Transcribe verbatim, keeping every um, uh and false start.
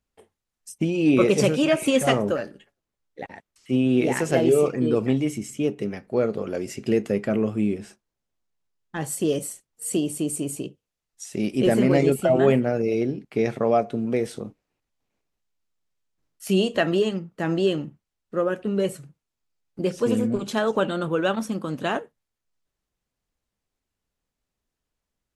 Sí, Porque eso sí he Shakira sí es escuchado. actual. Claro, Sí, esa ya, la salió en dos mil bicicleta. diecisiete, me acuerdo, la bicicleta de Carlos Vives. Así es. Sí, sí, sí, sí. Sí, y Esa es también hay otra buenísima. buena de él, que es Robarte un beso. Sí, también, también. Robarte un beso. Después has Sí, muy- escuchado cuando nos volvamos a encontrar.